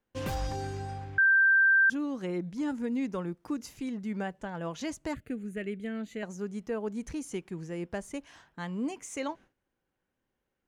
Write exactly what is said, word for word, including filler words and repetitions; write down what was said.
Bonjour et bienvenue dans le coup de fil du matin. Alors j'espère que vous allez bien, chers auditeurs, auditrices, et que vous avez passé un excellent